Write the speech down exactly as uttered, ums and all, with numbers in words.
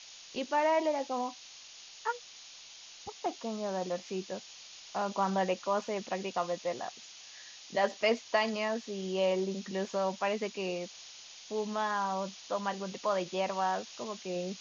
Y para él era como, ah, un pequeño dolorcito. O cuando le cose prácticamente las, las pestañas y él incluso parece que fuma o toma algún tipo de hierbas, como que